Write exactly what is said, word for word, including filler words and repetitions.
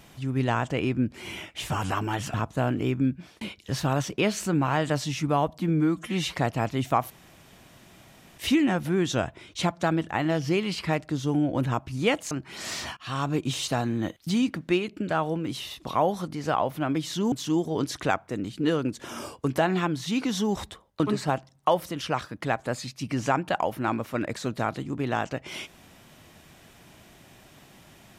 Jubilate eben. Ich war damals, habe dann eben, das war das erste Mal, dass ich überhaupt die Möglichkeit hatte. Ich war viel nervöser. Ich habe da mit einer Seligkeit gesungen und habe jetzt, habe ich dann die gebeten darum, ich brauche diese Aufnahme, ich suche, suche und es klappte nicht, nirgends. Und dann haben sie gesucht und, und es hat auf den Schlag geklappt, dass ich die gesamte Aufnahme von Exsultate Jubilate